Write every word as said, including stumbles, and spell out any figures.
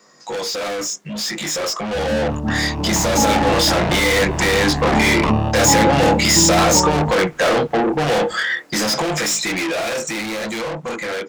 cosas, no sé, quizás como, quizás algunos ambientes, porque te hacía como quizás como conectar un poco como, quizás con festividades diría yo, porque me